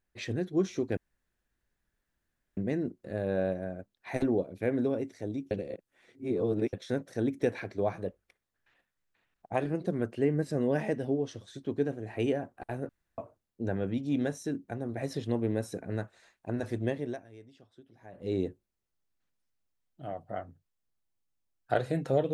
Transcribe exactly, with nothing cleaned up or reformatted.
رياكشنات وشه كمان آه حلوه، فاهم اللي هو ايه، تخليك ايه، أو الرياكشنات تخليك تضحك لوحدك. عارف انت لما تلاقي مثلا واحد هو شخصيته كده في الحقيقه، انا لما بيجي يمثل انا ما بحسش ان هو بيمثل، انا انا في دماغي لا هي دي شخصيته الحقيقيه. اه فاهم. عارف انت برضه